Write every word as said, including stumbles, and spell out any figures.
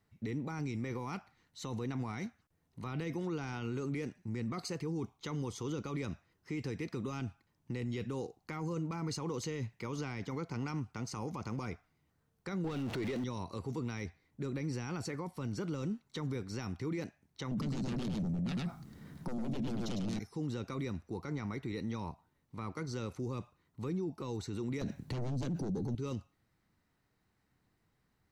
đến ba nghìn mê ga oát so với năm ngoái. Và đây cũng là lượng điện miền Bắc sẽ thiếu hụt trong một số giờ cao điểm khi thời tiết cực đoan, nền nhiệt độ cao hơn ba mươi sáu độ C kéo dài trong các tháng năm, tháng sáu và tháng bảy. Các nguồn thủy điện nhỏ ở khu vực này được đánh giá là sẽ góp phần rất lớn trong việc giảm thiếu điện trong các giờ cao điểm của miền Bắc, cùng với việc điều chỉnh lại khung giờ cao điểm của các nhà máy thủy điện nhỏ vào các giờ phù hợp với nhu cầu sử dụng điện theo hướng dẫn của Bộ Công Thương.